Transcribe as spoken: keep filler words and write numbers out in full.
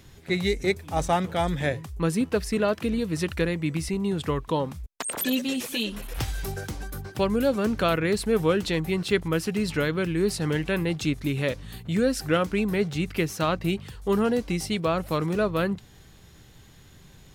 कि ये एक आसान काम है। मज़ीद तफसीलात के लिए विजिट करें B B C news dot com. B B C formula one car race में world championship Mercedes driver Lewis Hamilton ने जीत ली है। यूएस ग्रां प्री में जीत के साथ ही उन्होंने तीसरी बार फार्मूला वन